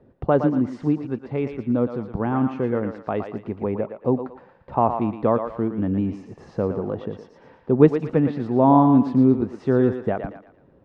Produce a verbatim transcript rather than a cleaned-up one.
pleasantly sweet to the taste with notes of brown sugar and spice that give way to oak, toffee, dark fruit, and anise. It's so delicious. The whiskey finish is long and smooth with serious depth.